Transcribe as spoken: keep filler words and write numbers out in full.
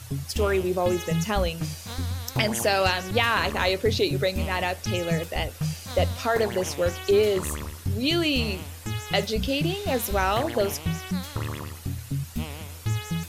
story we've always been telling. And so, um, yeah, I, I appreciate you bringing that up, Taylor, that, that part of this work is really educating as well, those